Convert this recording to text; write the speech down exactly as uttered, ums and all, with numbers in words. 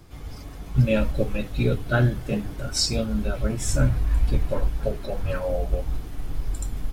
Me acometió tal tentación de risa que por poco me ahogo.